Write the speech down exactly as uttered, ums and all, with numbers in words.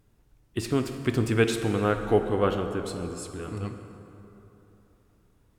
Искам да те попитам, ти вече спомена колко е важна теб самодисциплината. Mm-hmm.